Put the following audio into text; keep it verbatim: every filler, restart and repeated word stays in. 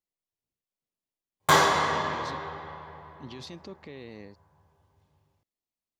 Pues, yo siento que